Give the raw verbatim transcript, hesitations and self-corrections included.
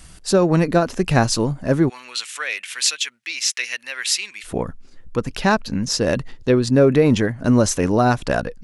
So when it got to the castle, everyone was afraid for such a beast they had never seen before, but the captain said there was no danger unless they laughed at it.